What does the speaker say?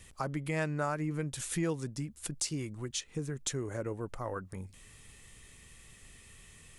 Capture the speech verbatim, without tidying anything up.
I began not even to feel the deep fatigue which hitherto had overpowered me.